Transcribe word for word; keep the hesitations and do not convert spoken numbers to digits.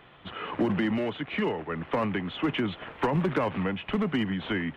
would be more secure when funding switches from the government to the B B C